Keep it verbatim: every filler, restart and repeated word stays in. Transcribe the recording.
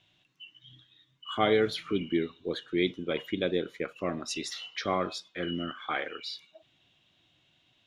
Hires Root Beer was created by Philadelphia pharmacist Charles Elmer Hires.